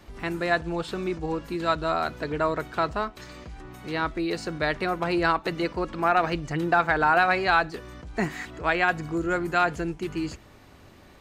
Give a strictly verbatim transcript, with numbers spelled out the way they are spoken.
And भाई आज मौसम भी बहुत ही ज़्यादा तगड़ा हो रखा था। यहाँ पे ये सब बैठे और भाई यहाँ पे देखो तुम्हारा भाई झंडा फहला रहा है भाई आज। तो भाई आज गुरु रविदास जयंती थी।